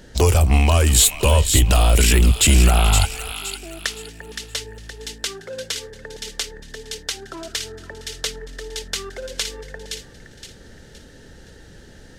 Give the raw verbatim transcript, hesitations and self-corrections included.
A mais top da Argentina.